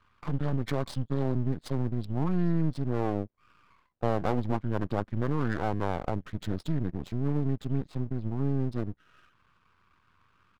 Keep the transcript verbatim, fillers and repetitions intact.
come down to Jacksonville and meet some of these Marines, you know. Um, I was working on a documentary on uh, on P T S D, and he goes, you really need to meet some of these Marines, and